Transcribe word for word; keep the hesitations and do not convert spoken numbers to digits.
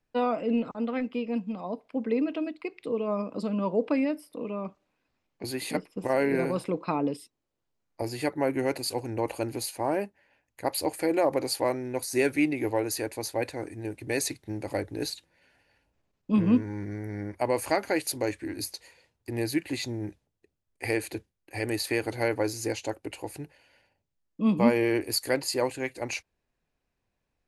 Da in anderen Gegenden auch Probleme damit gibt oder also in Europa jetzt oder Also ich habe ist das eher mal, was Lokales? also ich habe mal gehört, dass auch in Nordrhein-Westfalen gab es auch Fälle, aber das waren noch sehr wenige, weil es ja etwas weiter in den gemäßigten Bereichen ist. Mhm. Mm, aber Frankreich zum Beispiel ist in der südlichen Hälfte Hemisphäre teilweise sehr stark betroffen, Mhm. weil es grenzt ja auch direkt an